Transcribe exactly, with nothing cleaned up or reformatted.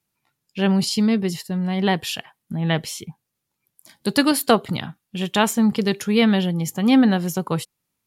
że musimy być w tym najlepsze, najlepsi. Do tego stopnia, że czasem, kiedy czujemy, że nie staniemy na wysokości,